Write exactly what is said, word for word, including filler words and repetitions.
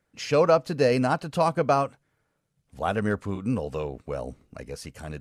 showed up today not to talk about Vladimir Putin, although, well, I guess he kind of